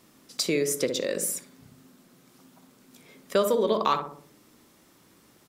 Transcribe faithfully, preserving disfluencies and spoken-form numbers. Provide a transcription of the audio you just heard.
two stitches. Feels a little awkward.